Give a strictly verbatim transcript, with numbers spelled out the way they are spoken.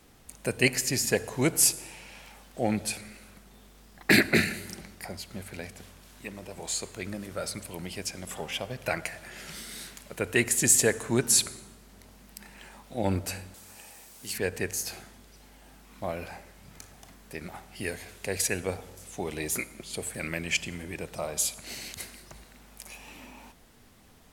Der Text ist sehr kurz und kannst du mir vielleicht jemand ein Wasser bringen? Ich weiß nicht, warum ich jetzt einen Frosch habe. Danke. Der Text ist sehr kurz und ich werde jetzt mal den hier gleich selber vorlesen, sofern meine Stimme wieder da ist.